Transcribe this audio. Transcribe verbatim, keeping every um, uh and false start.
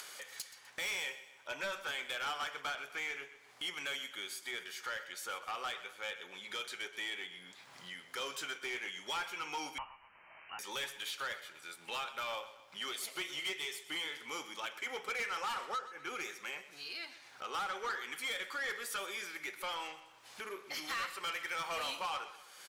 And another thing that I like about the theater, even though you could still distract yourself, I like the fact that when you go to the theater, you you go to the theater, you watching a movie, it's less distractions, it's blocked off. You expe- you get to experience the movie. Like, people put in a lot of work to do this, man. Yeah. A lot of work. And if you at the crib, it's so easy to get the phone. Do, do, do somebody get a hold on, pause it.